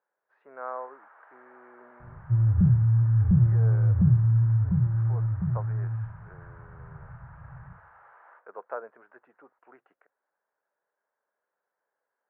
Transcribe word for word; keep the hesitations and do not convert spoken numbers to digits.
Sinal que seria, se fosse talvez uh, adotado em termos de atitude política.